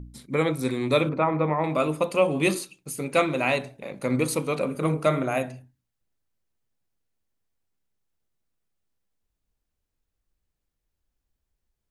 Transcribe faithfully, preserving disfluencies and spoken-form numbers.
بيراميدز المدرب بتاعهم ده معاهم بقاله فتره وبيخسر، بس مكمل عادي يعني، كان بيخسر بطولات قبل كده ومكمل عادي.